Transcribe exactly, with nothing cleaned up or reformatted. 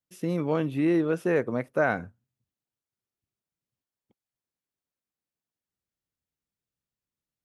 Sim, bom dia. E você, como é que tá?